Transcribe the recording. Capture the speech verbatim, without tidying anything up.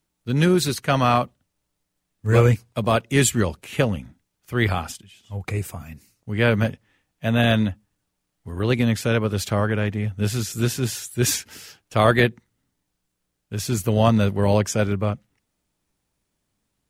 The news has come out really about, about Israel killing three hostages. Okay, fine. We got to, and then we're really getting excited about this Target idea. This is this is this Target. This is the one that we're all excited about.